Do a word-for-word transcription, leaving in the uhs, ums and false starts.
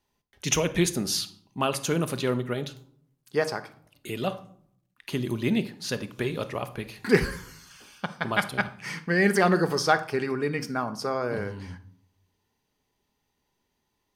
Detroit Pistons, Miles Turner for Jeremy Grant. Ja, tak. Eller Kelly Olynyk, Saddiq Bey og draft pick. Miles Turner. Men eneste gang, du kan få sagt Kelly Olynyk's navn, så... Øh... Mm.